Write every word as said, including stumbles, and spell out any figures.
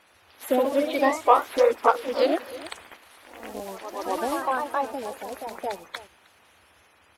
So where should I spot for spot for dinner? 어, 저는 한 번 빨리 먹어야 돼.